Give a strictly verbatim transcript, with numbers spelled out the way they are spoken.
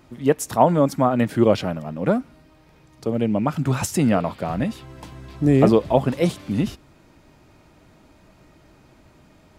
Jetzt trauen wir uns mal an den Führerschein ran, oder? Sollen wir den mal machen? Du hast den ja noch gar nicht. Nee. Also auch in echt nicht.